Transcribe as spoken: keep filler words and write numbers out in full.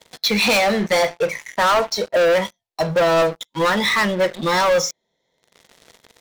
to him that it fell to earth about one hundred miles